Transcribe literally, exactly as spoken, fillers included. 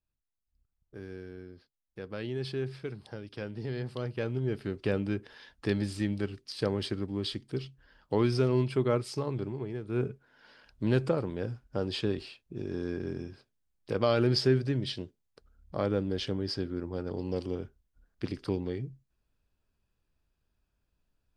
Ee, Ya ben yine şey yapıyorum. Yani kendi yemeğimi falan kendim yapıyorum. Kendi temizliğimdir, çamaşırı, bulaşıktır. O yüzden onun çok artısını almıyorum ama yine de minnettarım ya. Hani şey, ee, ya ben ailemi sevdiğim için ailemle yaşamayı seviyorum. Hani onlarla birlikte olmayı.